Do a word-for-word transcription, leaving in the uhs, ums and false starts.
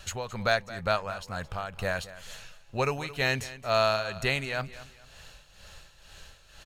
Welcome back to the About Last Night podcast. What a weekend. Uh, Dania